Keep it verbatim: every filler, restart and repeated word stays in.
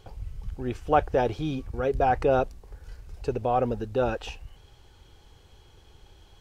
reflect that heat right back up to the bottom of the Dutch.